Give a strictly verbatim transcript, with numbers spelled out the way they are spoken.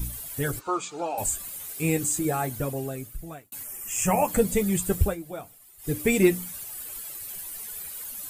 their first loss in N C double A play. Shaw continues to play well. Defeated